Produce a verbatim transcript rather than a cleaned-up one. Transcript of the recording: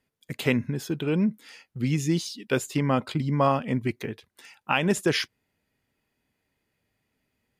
Erkenntnisse drin, wie sich das Thema Klima entwickelt. Eines der